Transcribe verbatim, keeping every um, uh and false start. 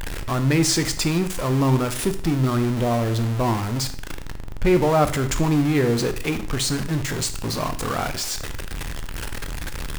On May sixteenth, a loan of fifty million dollars in bonds, payable after twenty years at eight percent interest, was authorized.